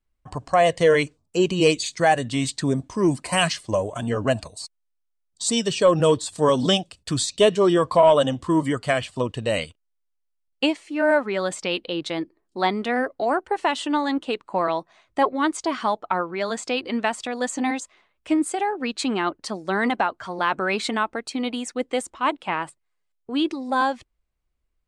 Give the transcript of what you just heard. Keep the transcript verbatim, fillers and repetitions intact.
proprietary eighty-eight strategies to improve cash flow on your rentals. See the show notes for a link to schedule your call and improve your cash flow today. If you're a real estate agent, lender, or professional in Cape Coral that wants to help our real estate investor listeners, consider reaching out to learn about collaboration opportunities with this podcast. We'd love